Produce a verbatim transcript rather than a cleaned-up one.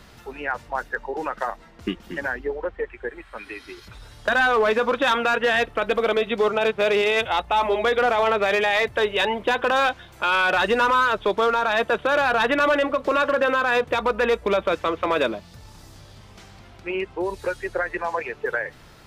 कुणी आत्महत्या करू नका, एवढंच या ठिकाणी संदेश देईल. तर वैजापूरचे आमदार जे आहेत प्राध्यापक रमेशजी बोरनारे सर हे आता मुंबईकडे रवाना झालेले आहेत, तर यांच्याकडे राजीनामा सोपवणार आहेत. तर सर राजीनामा नेमकं कुणाकडे देणार आहेत त्याबद्दल एक खुलासा समाजाला. मी दोन प्रतीत राजीनामा घेतलेला आहे.